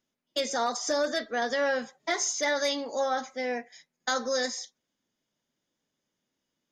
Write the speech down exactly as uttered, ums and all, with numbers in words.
He is also the brother of best-selling author Douglas.